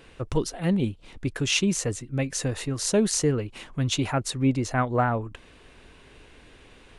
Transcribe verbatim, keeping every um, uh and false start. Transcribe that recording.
but puts any because she says it makes her feel so silly when she had to read it out loud.